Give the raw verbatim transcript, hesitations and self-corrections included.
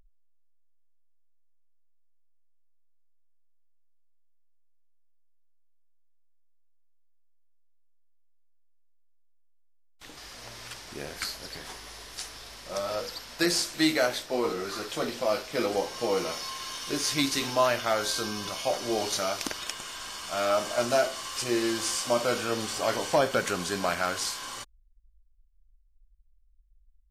Yes, okay. Uh, this V-gas boiler is a twenty-five kilowatt boiler. It's heating my house and hot water, um, and that is my bedrooms. I've got five bedrooms in my house.